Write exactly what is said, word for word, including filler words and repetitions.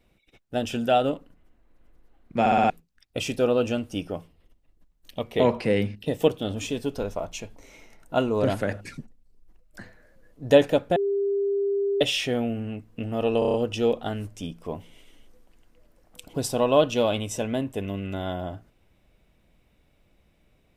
Lancio il dado. Va. È uscito l'orologio antico. Ok. Ok, Che fortuna, sono uscite tutte le facce. Allora, perfetto. dal cappello esce un, un orologio antico. Questo orologio inizialmente non, eh,